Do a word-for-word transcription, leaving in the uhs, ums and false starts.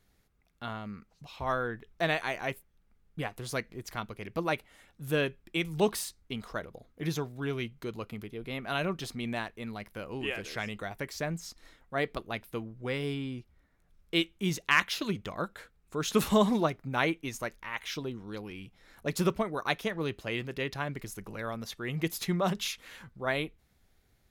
um, hard. And I, I, I, yeah, there's like, it's complicated, but like the, it looks incredible. It is a really good looking video game. And I don't just mean that in like the, oh, yeah, the shiny graphics sense, right? But like the way it is actually dark. First of all, like night is like actually really like to the point where I can't really play it in the daytime because the glare on the screen gets too much, right?